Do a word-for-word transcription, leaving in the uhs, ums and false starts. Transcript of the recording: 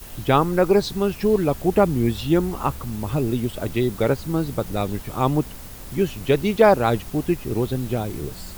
جامنگرس منٛز چھُ لکھوٹا میوزیم اکھ محل یُس عجٲئب گھرس منٛز بدلاونہٕ چھُ آمُت، یُس جدیجا راجپوتٕچ روزن جاۓ ٲس۔